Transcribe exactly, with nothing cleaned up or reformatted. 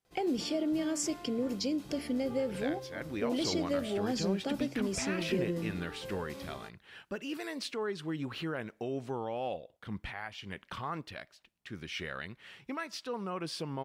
Amek armi ɣas akken urǧin ṭṭifen adabu ulac adabu azenṭaḍ passionate in their storytelling. But even in stories where you hear an overall compassionate context to the sharing, you might still notice some